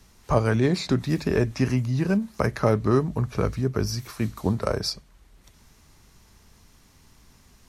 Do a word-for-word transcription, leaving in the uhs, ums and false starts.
Parallel studierte er Dirigieren bei Karl Böhm und Klavier bei Siegfried Grundeis.